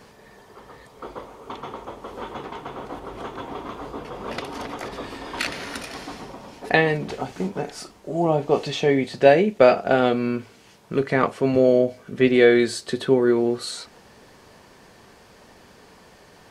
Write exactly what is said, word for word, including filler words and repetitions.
And I think that's all I've got to show you today, but um, look out for more videos, tutorials,